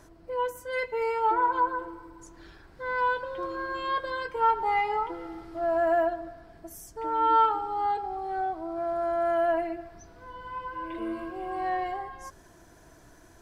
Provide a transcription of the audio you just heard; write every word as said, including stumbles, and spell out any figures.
Your sleepy eyes, and when again they open, the sun will rise. It's